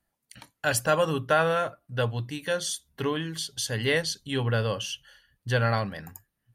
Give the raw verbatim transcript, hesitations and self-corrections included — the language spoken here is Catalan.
Estava dotada de botigues, trulls, cellers i obradors, generalment.